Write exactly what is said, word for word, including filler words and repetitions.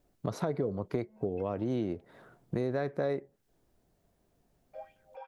まあ、作業も結構あり、で、大体